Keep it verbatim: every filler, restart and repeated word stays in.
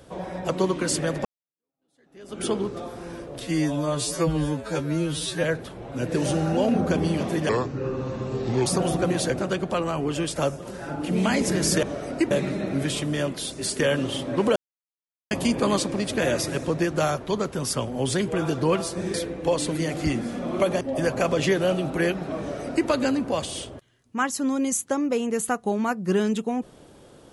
a todo o crescimento. Com certeza absoluta que nós estamos no caminho certo, né? Temos um longo caminho a trilhar. Estamos no caminho certo. Tanto é que o Paraná hoje é o estado que mais recebe investimentos externos do Brasil. Aqui, então, a nossa política é essa, é poder dar toda a atenção aos empreendedores que possam vir aqui pagar. Ele acaba gerando emprego e pagando impostos. Márcio Nunes também destacou uma grande conquista.